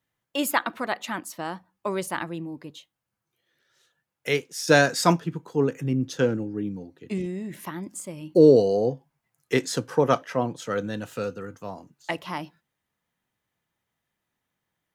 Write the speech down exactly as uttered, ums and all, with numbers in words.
Is that a product transfer or is that a remortgage? It's uh, some people call it an internal remortgage. Ooh, fancy. Or it's a product transfer and then a further advance. Okay.